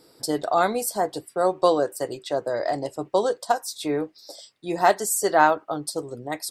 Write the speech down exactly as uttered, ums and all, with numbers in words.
armies had to throw bullets at each other, and if a bullet touched you, you had to sit out until the next